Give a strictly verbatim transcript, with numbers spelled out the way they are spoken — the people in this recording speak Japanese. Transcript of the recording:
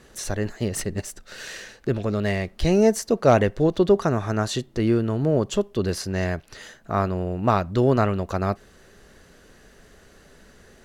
されない エスエヌエス と。でもこのね、検閲とかレポートとかの話っていうのもちょっとですね、あの、まあどうなるのかな。